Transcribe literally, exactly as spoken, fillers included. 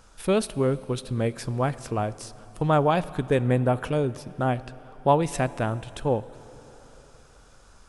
First work was to make some wax lights, for my wife could then mend our clothes at night, while we sat down to talk.